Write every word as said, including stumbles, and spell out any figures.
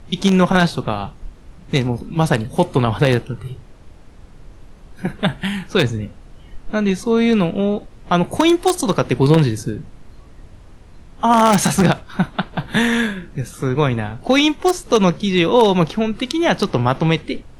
遺金の話とか、ね、もうまさにホットな話題だったんで。そうですね。なんでそういうのを、あの、コインポストとかってご存知です？あー、さすが。すごいな。コインポストの記事を、まあ、基本的にはちょっとまとめて、